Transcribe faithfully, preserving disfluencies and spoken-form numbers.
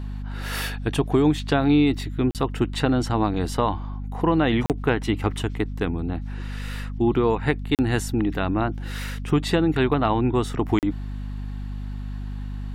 저 고용시장이 지금 썩 좋지 않은 상황에서 코로나십구까지 겹쳤기 때문에 우려했긴 했습니다만 좋지 않은 결과 나온 것으로 보이고